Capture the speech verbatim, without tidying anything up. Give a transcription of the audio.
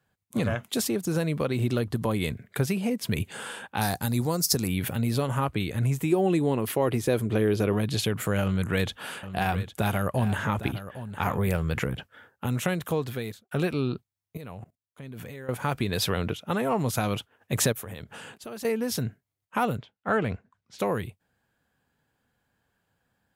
You okay. know, just see if there's anybody he'd like to buy in, because he hates me uh, and he wants to leave and he's unhappy, and he's the only one of forty-seven players that are registered for Real Madrid, um, Madrid that are unhappy uh, that are unhappy at Real Madrid. I'm trying to cultivate a little, you know, kind of air of happiness around it, and I almost have it, except for him. So I say, listen, Haaland, Erling, Story,